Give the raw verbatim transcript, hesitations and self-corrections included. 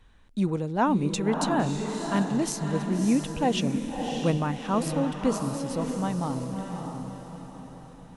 You will allow me to return and listen with renewed pleasure when my household business is off my mind.